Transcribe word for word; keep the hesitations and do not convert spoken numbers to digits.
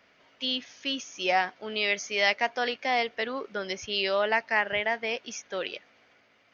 Pontificia Universidad Católica del Perú, donde siguió la carrera de Historia.